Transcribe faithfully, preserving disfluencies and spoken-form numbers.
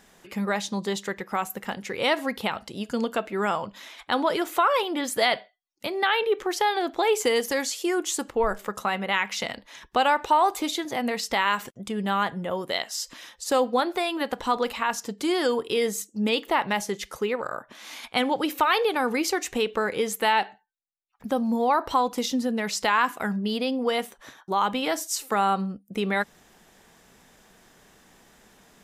congressional district across the country, every county. You can look up your own. And what you'll find is that in ninety percent of the places, there's huge support for climate action. But our politicians and their staff do not know this. So one thing that the public has to do is make that message clearer. And what we find in our research paper is that the more politicians and their staff are meeting with lobbyists from the American